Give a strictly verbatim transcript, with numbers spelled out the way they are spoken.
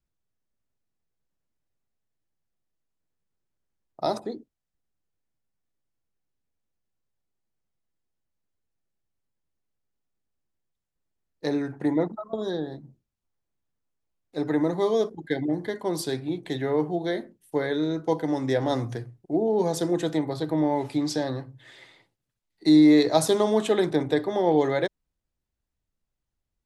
Ah, sí. El primer juego de, el primer juego de Pokémon que conseguí, que yo jugué, fue el Pokémon Diamante. Uh, hace mucho tiempo, hace como quince años. Y hace no mucho lo intenté como volver.